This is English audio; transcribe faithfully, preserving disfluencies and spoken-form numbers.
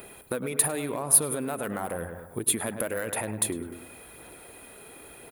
Let me tell you also of another matter, which you had better attend to.